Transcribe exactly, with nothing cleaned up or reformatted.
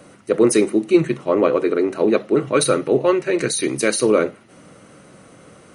日本政府堅決捍衛我哋嘅領土，日本海上保安廳嘅船隻數量